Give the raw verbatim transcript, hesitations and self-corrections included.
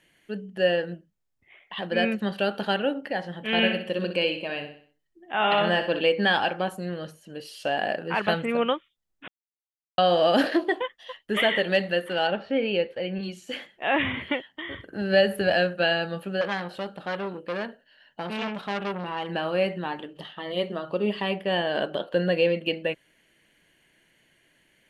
المفروض آه، بدأت امم. في مشروع التخرج عشان هتخرج امم. الترم الجاي كمان. اه. احنا كليتنا أربع سنين ونص، مش آه، مش اربع سنين خمسة. ونص. اه. تسع ترمات بس معرفش ليه، متسألنيش. بس بقى فالمفروض بدأنا على مشروع التخرج وكده. فمشروع امم. التخرج مع المواد مع الامتحانات مع كل حاجة ضغطنا جامد جدا.